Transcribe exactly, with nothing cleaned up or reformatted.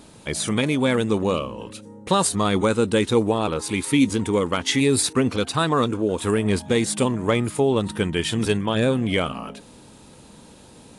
from anywhere in the world. Plus my weather data wirelessly feeds into a Rachio sprinkler timer and watering is based on rainfall and conditions in my own yard.